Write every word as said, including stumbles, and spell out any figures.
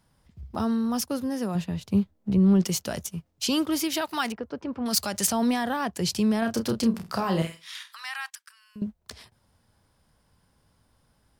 am scos Dumnezeu așa, știi? Din multe situații. Și inclusiv și acum, adică tot timpul mă scoate sau mi-arată, știi? Mi-arată tot timpul cale. Mi-arată când...